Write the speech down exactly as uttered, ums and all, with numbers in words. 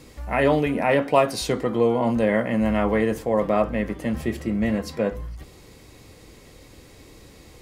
I only I applied the super glue on there, and then I waited for about maybe ten fifteen minutes, but